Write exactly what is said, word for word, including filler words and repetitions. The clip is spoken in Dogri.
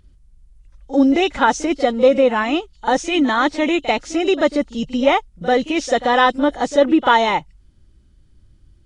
उं'दे खासे चंदे दे राहें असें ना छड़े टैक्सें दी बचत कीती ऐ बल्के सकारात्मक असर बी पाया ऐ।